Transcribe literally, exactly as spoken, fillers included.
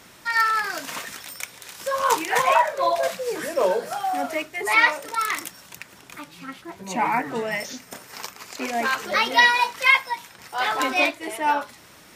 I'll take this Last out. one. A chocolate. Chocolate. See, like, I got a chocolate. I'll take this out.